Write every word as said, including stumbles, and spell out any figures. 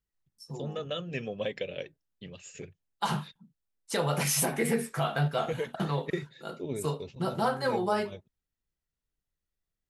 そんなそう。何年も前からいます。あ、じゃあ私だけですか？なんか、あの、え、なそうですか。そう、な、そんな何何年も前、年も前。